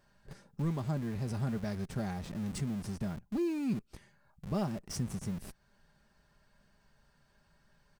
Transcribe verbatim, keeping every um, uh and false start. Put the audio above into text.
Room one hundred has one hundred bags of trash, and then two minutes is done. Whee! But since it's in